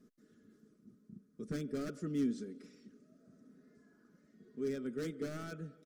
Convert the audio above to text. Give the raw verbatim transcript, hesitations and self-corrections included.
Well, thank God for music. We have a great God